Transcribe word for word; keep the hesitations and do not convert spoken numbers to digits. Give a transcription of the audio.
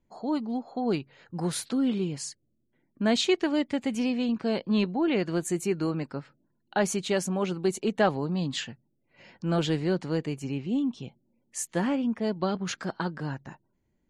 глухой, густой лес. Насчитывает эта деревенька не более двадцати домиков, а сейчас, может быть, и того меньше. Но живет в этой деревеньке старенькая бабушка Агата.